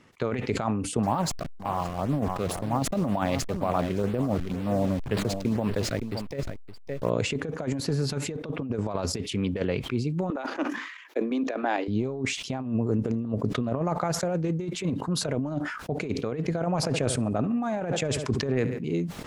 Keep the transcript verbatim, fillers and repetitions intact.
teoretic am suma asta, a, nu, că suma asta nu mai este valabilă de mult, nu, nu trebuie să schimbăm, trebuie să existe uh, și cred că ajunsese să fie tot undeva la zece mii de lei. Păi zic, bun, dar în mintea mea, eu știam, întâlnindu-mă cu tânărul ăla, că asta era de decenii, cum să rămână, ok, teoretic a rămas aceeași sumă, dar nu mai are aceeași putere, e,